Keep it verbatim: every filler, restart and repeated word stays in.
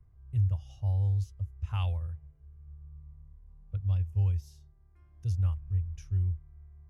in the halls of power. But my voice does not ring true.